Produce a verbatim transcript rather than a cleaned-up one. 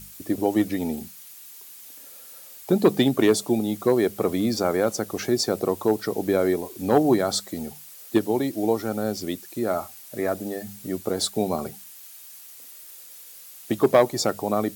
vo Virgínii. Tento tím prieskumníkov je prvý za viac ako šesťdesiat rokov, čo objavil novú jaskyňu, kde boli uložené zvitky a riadne ju preskúmali. Vykopávky sa konali